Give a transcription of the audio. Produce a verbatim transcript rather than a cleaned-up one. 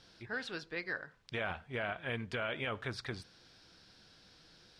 Hers was bigger. Yeah, yeah, and uh, you know, because because